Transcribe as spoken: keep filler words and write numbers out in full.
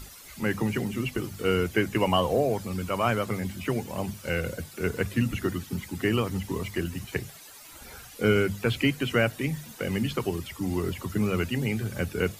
med kommissionens udspil. Øh, det, det var meget overordnet, men der var i hvert fald en intention om, øh, at, øh, at kildebeskyttelsen skulle gælde, og den skulle også gælde digitalt. Øh, der skete desværre det, da ministerrådet skulle, skulle finde ud af, hvad de mente, at, at